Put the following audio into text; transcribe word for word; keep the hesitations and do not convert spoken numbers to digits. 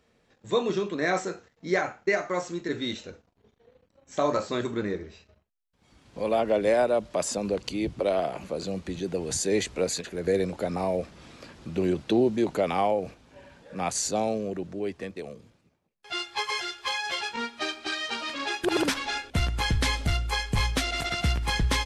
Vamos junto nessa e até a próxima entrevista. Saudações rubro-negras. Olá, galera, passando aqui para fazer um pedido a vocês para se inscreverem no canal do YouTube, o canal Nação Urubu oitenta e um.